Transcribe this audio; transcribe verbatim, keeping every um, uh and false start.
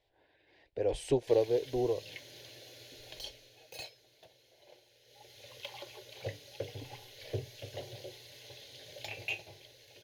pero sufro de, duro.